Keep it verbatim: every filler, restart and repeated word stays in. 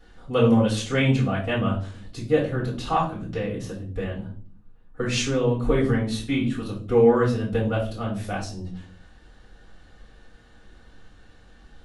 let alone a stranger like Emma, to get her to talk of the days that had been. Her shrill, quavering speech was of doors that had been left unfastened.